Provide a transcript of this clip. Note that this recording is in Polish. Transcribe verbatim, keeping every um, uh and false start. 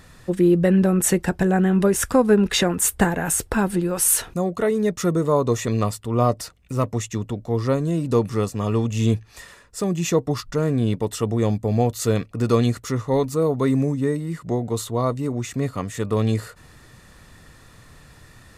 mówi będący kapelanem wojskowym ksiądz Taras Pawlios. Na Ukrainie przebywa od osiemnastu lat. Zapuścił tu korzenie i dobrze zna ludzi. Są dziś opuszczeni i potrzebują pomocy. Gdy do nich przychodzę, obejmuję ich, błogosławię, uśmiecham się do nich.